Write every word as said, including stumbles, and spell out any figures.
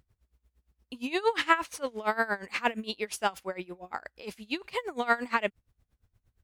you have to learn how to meet yourself where you are. If you can learn how to